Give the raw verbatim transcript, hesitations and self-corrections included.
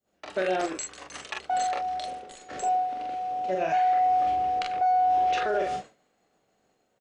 But, um, gotta turn it